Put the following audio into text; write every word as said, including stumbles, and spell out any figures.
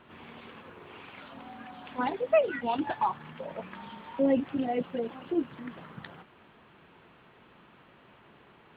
Why do they want the oxbow? Like, you know, it's like,